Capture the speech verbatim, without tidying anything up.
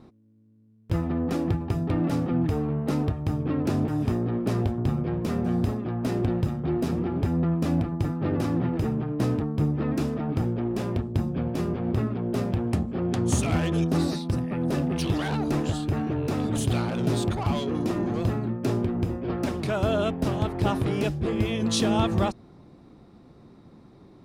Coffee, a pinch of rust.